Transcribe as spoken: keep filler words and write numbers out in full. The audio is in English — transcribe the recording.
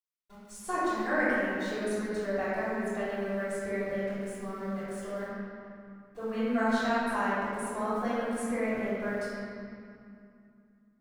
Such a hurricane, she whispered to Rebecca, who was bending over a spirit lamp in the small room next door. The wind rushed outside, but the small flame of the spirit lamp burnt